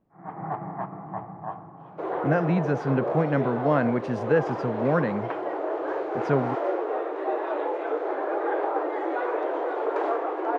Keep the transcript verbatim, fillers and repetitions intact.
And that leads us into point number one, which is this. It's a warning. It's a